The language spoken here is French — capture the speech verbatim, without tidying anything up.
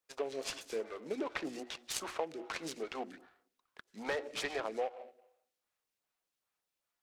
dans un système monoclinique sous forme de prisme double. Mais généralement,